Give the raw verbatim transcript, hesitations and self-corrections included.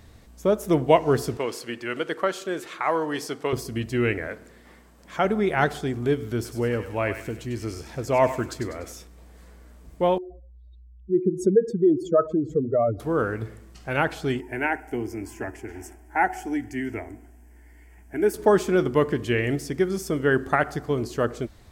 So that's the what we're supposed to be doing, but the question is, how are we supposed to be doing it? How do we actually live this way of life that Jesus has offered to us? Well, we can submit to the instructions from God's Word and actually enact those instructions, actually do them. In this portion of the book of James, it gives us some very practical instructions